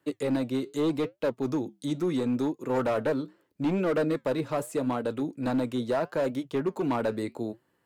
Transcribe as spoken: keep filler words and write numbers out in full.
ಎನಗೆ ಏಗೆಟ್ಟಪುದು ಇದು ಎಂದು ರೋಡಾಡಲ್, ನಿನ್ನೊಡನೆ ಪರಿಹಾಸ್ಯ ಮಾಡಲು ನನಗೆ ಯಾಕಾಗಿ ಕೆಡುಕು ಮಾಡಬೇಕು?